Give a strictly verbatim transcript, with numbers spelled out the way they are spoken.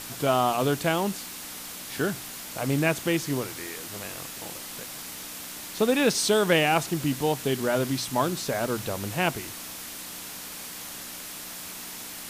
uh, other towns? Sure. I mean, that's basically what it is. I mean, I don't know what it is. So they did a survey asking people if they'd rather be smart and sad or dumb and happy.